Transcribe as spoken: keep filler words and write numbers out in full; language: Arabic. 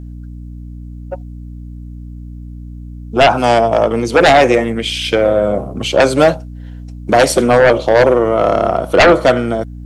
لا احنا بالنسبه لي عادي يعني مش مش ازمه. بحس ان هو الحوار آه، في الاول كان